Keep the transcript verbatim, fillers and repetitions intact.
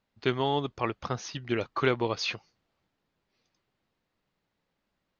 demande par le principe de la collaboration.